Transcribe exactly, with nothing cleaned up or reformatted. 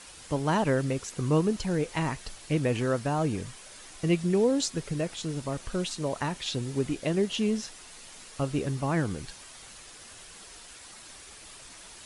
The latter makes the momentary act a measure of value, and ignores the connections of our personal action with the energies of the environment.